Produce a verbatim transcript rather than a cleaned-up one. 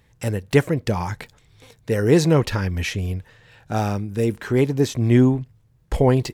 and a different dock. There is no time machine. Um, they've created this new point